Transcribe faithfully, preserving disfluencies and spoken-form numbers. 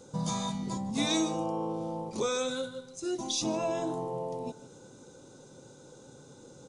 You were the champ.